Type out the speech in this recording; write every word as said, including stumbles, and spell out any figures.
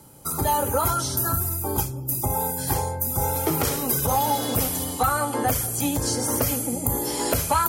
در прошлом помнит фантастические